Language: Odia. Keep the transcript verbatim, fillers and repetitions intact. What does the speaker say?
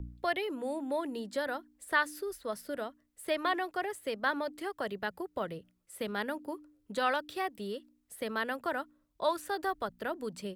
ପରେ ମୁଁ ମୋ ନିଜର ଶାଶୁ ଶ୍ୱଶୁର ସେମାନଙ୍କର ସେବା ମଧ୍ୟ କରିବାକୁ ପଡ଼େ, ସେମାନଙ୍କୁ ଜଳଖିଆ ଦିଏ, ସେମାନଙ୍କର ଔଷଧପତ୍ର ବୁଝେ ।